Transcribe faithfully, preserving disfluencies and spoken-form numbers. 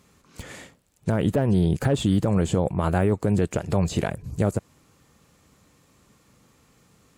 那一旦你开始移动的时候，马达又跟着转动起来，要在